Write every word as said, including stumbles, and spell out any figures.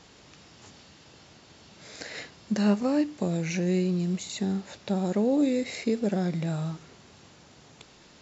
давай поженимся второе февраля